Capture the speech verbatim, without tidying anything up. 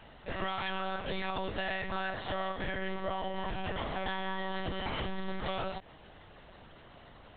Rhyme all day, my strawberry roll.